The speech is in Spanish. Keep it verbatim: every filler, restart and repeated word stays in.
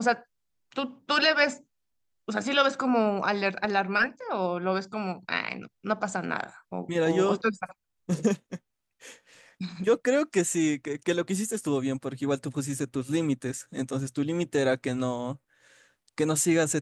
O sea, ¿tú, tú le ves, o sea, sí lo ves como aler- alarmante o lo ves como, ay, no, no pasa nada? O, Mira, o, o yo, estoy yo creo que sí, que, que lo que hiciste estuvo bien, porque igual tú pusiste tus límites. Entonces tu límite era que no, que no sigas